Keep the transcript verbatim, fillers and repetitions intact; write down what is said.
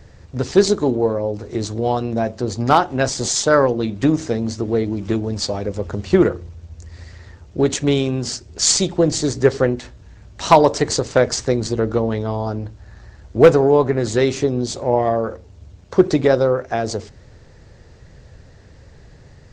The physical world is one that does not necessarily do things the way we do inside of a computer, which means sequence is different, politics affects things that are going on, whether organizations are put together as a